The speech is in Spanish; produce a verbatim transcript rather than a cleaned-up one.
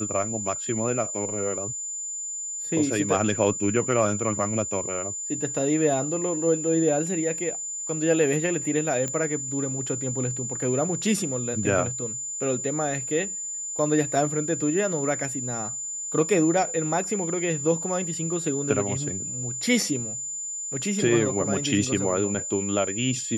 el rango máximo de la torre, ¿verdad? Sí, o sea, si y te, más alejado tuyo, pero adentro del rango de la torre, ¿verdad? si te está diveando, lo, lo, lo ideal sería que cuando ya le ves, ya le tires la E para que dure mucho tiempo el stun, porque dura muchísimo el tiempo el Ya, stun. Pero el tema es que cuando ya está enfrente tuyo ya no dura casi nada. Creo que dura, el máximo creo que es dos coma veinticinco segundos, lo que es mu- cero coma cinco. muchísimo. Muchísimo es Sí, bueno, dos coma veinticinco muchísimo. Es un segundos. stun larguísimo.